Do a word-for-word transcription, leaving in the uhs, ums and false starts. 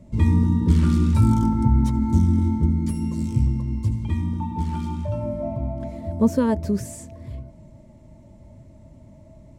Bonsoir à tous.